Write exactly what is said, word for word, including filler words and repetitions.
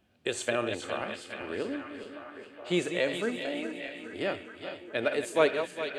is found in Christ. Really? He's everything? Yeah. And it's like